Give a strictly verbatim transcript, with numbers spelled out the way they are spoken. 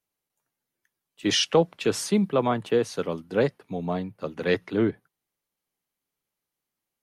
Chi's stopcha simplamaing esser al dret mumaint al dret lö.